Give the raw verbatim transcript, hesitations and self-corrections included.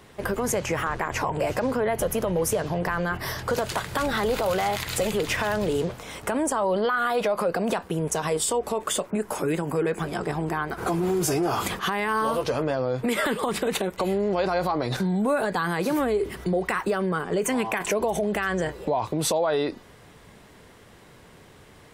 佢嗰陣時係住下架床嘅，咁佢咧就知道冇私人空間啦，佢就特登喺呢度咧整條窗簾，咁就拉咗佢，咁入邊就係 so called 屬於佢同佢女朋友嘅空間啦。咁醒啊！係啊！攞咗獎未啊佢？咩攞咗獎？咁偉大嘅發明？唔 work 啊，但係因為冇隔音啊，你真係隔咗個空間啫。哇！咁所謂